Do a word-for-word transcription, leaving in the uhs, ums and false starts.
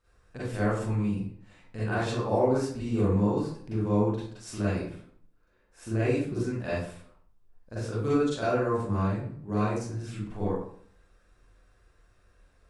affair for me, and I shall always be your most devoted slave. Slave with an F, as a village elder of mine writes in his report.